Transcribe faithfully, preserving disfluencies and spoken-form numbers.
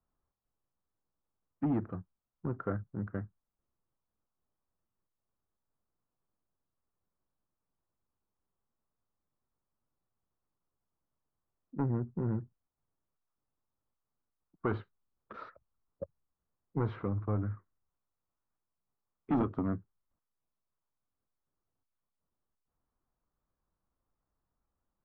Ih, pá. Ok, ok. Uhum, uhum. Pois, mas pronto, olha. Exatamente.